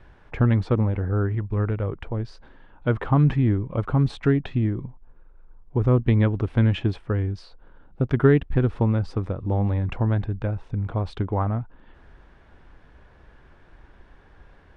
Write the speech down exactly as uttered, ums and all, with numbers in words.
Turning suddenly to her, he blurted out twice, "I've come to you, I've come straight to you," without being able to finish his phrase, that the great pitifulness of that lonely and tormented death in Costaguana